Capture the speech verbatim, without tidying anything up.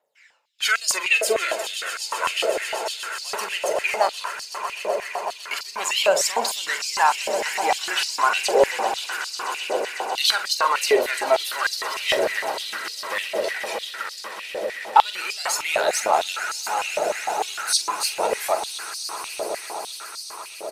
Schön, dass ihr wieder zuhört. Heute mit Ela. Ich bin mir sicher, Songs von der Ela habt ihr alle schon mal gehört. Ich habe mich damals jedenfalls immer gefreut. Aber die Ela ist mehr als nur ein Spotify.